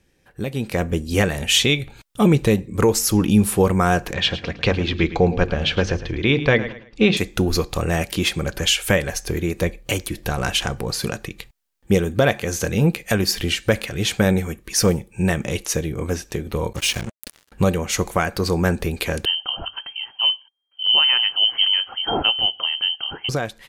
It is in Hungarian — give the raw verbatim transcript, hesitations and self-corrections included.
Leginkább egy jelenség, amit egy rosszul informált, esetleg kevésbé kompetens vezetői réteg és egy túlzottan lelkiismeretes fejlesztői réteg együttállásából születik. Mielőtt belekezdenénk, először is be kell ismerni, hogy bizony nem egyszerű a vezetők dolga sem. Nagyon sok változó mentén kell